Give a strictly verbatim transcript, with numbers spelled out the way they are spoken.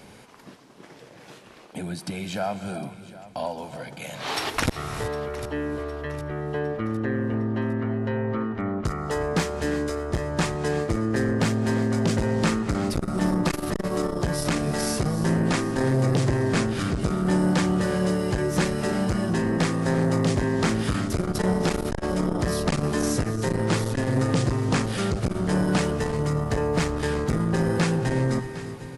It was deja vu all over again.